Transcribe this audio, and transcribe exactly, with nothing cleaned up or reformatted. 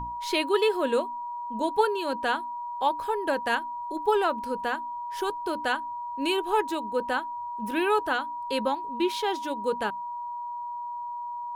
সেগুলি হল গোপনীয়তা, অখণ্ডতা, উপলব্ধতা, সত্যতা, নির্ভরযোগ্যতা, দৃঢ়তা এবং বিশ্বাসযোগ্যতা।